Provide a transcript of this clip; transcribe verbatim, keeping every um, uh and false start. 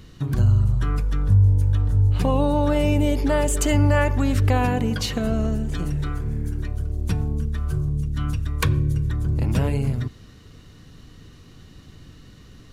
Oh, ain't it nice tonight we've got each other. And I am